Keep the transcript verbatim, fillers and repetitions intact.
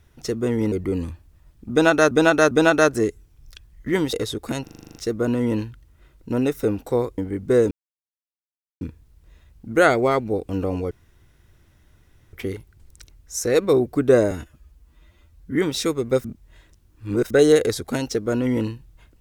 Chebewin Edono. Benadad Benadad Benadad Rim Esukwan Chebanawin no ne fem ko Rebem Bra wabo ndonwo twe Seba ukuda Rim show beba Mefbeye Esukwan Chebanawin